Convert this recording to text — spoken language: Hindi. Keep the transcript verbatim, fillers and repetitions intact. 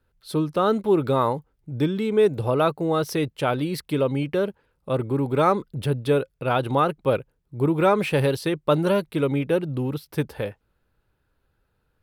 सुल्तानपुर गाँव दिल्ली में धौला कुआँ से चालीस किलोमीटर और गुरुग्राम झज्जर राजमार्ग पर गुरुग्राम शहर से पंद्रह किलोमीटर दूर स्थित है।